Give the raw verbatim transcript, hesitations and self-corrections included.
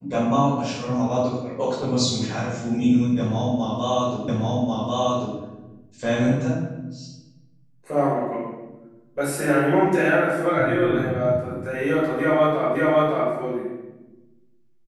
جمعوا اشرار مع بعض، اوكتوبوس ومش عارف ومين، واتجمعوا مع بعض واتجمعوا مع بعض و... فاهم انت؟ فاهمك اه. بس يعني ممتع يعني اتفرج عليه، ولا هيبقى ت- ت- إيه، تضييع وقت تضييع وقت على الفاضي؟